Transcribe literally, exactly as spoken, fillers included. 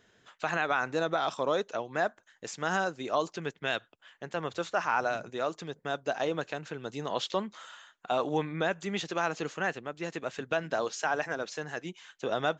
فاحنا هيبقى عندنا بقى خرائط او ماب اسمها The Ultimate Map. انت لما بتفتح على The Ultimate Map ده اي مكان في المدينة اصلا، آه، والماب دي مش هتبقى على تليفونات، الماب دي هتبقى في البند او الساعة اللي احنا لابسينها دي، تبقى ماب